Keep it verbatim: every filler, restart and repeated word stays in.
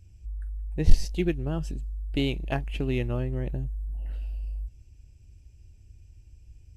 This stupid mouse is being actually annoying right now.